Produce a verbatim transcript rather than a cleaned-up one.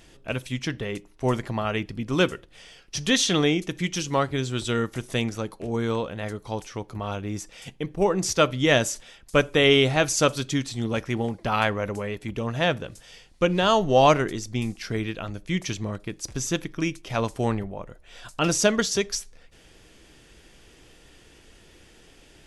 at a future date for the commodity to be delivered. Traditionally, the futures market is reserved for things like oil and agricultural commodities. Important stuff, yes, but they have substitutes and you likely won't die right away if you don't have them. But now water is being traded on the futures market, specifically California water. On December sixth,